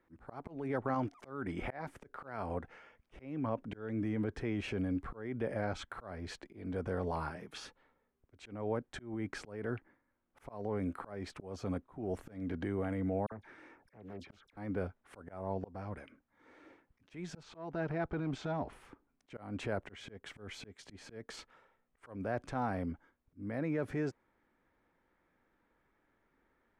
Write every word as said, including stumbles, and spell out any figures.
Probably around thirty, half the crowd, came up during the invitation and prayed to ask Christ into their lives. But you know what? Two weeks later, following Christ wasn't a cool thing to do anymore, and they just kind of forgot all about him. Jesus saw that happen himself. John chapter six, verse sixty-six, from that time, many of his